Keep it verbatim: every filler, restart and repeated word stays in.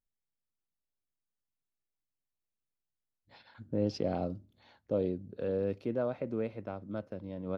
ماشي يا عم. طيب آه كده واحد واحد عامة يعني.